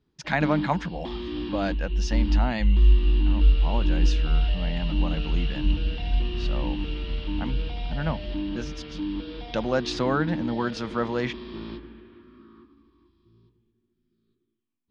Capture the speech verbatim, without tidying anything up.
It's kind of uncomfortable, but at the same time, I don't apologize for who I am and what I believe in. So, I'm, I don't know. This is a double-edged sword, in the words of Revelation.